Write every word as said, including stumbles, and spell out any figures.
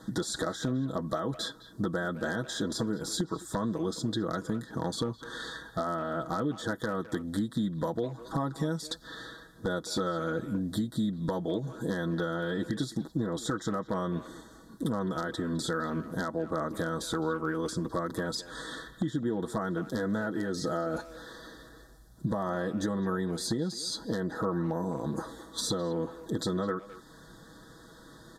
discussion about The Bad Batch, and something that's super fun to listen to, I think, also, uh, I would check out the Geeky Bubble podcast. That's uh, Geeky Bubble, and uh, if you just, you know, search it up on on iTunes or on Apple Podcasts or wherever you listen to podcasts, you should be able to find it. And that is uh, by Jonah Marie Macias and her mom. So it's another